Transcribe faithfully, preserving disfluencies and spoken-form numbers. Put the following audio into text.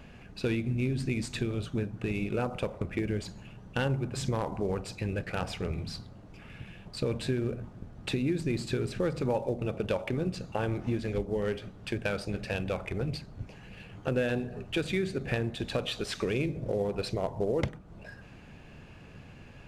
So you can use these tools with the laptop computers and with the smart boards in the classrooms. So to to use these tools, first of all, open up a document. I'm using a Word two thousand ten document, and then just use the pen to touch the screen or the smart board.